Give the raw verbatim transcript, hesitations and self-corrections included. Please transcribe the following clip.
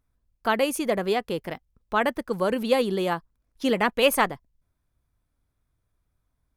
கடைசி தடவையா கேக்குறேன், படத்துக்கு வருவியா இல்லையா? இல்லனா பேசாத.